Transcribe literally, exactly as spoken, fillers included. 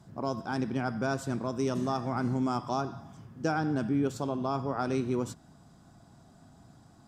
عن ابن عباس رضي الله عنهما قال: دعا النبي صلى الله عليه وسلم